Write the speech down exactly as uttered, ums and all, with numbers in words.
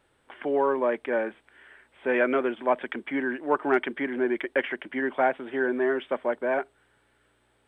for, like, uh, say, I know there's lots of computer, work around computers, maybe extra computer classes here and there, stuff like that?